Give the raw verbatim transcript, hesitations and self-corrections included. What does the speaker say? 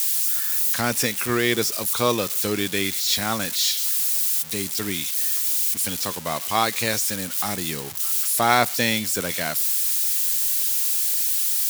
Content Creators of Color thirty-day Challenge, Day three. We're finna talk about podcasting and audio. Five things that I got